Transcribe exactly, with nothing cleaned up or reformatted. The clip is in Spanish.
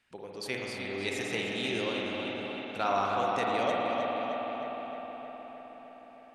Un poco tus hijos, si hubiese seguido en el trabajo anterior,